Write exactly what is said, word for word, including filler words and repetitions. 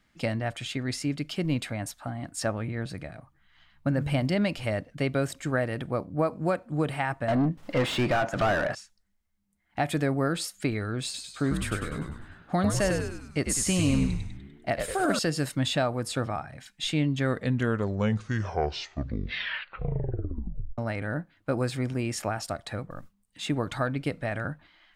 weekend after she received a kidney transplant several years ago. When the pandemic hit, they both dreaded what, what, what would happen if she got the virus. After their worst fears proved true, Horne says it seemed at first as if Michelle would survive. She endured, endured a lengthy hospital stay later, but was released last October. She worked hard to get better,